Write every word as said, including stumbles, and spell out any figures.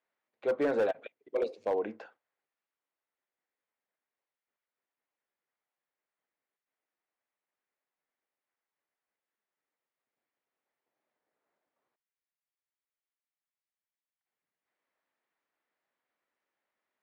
¿Qué opinas de la película? ¿Cuál es tu favorita?